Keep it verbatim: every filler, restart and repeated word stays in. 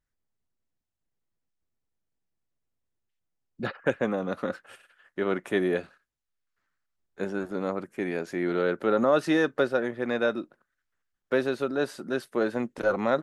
No, no, qué porquería. Eso es una porquería, sí, brother. Pero no, sí, pues en general, pues eso les, les puede sentar mal,